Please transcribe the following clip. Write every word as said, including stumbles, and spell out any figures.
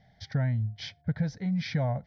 strange, because in Shark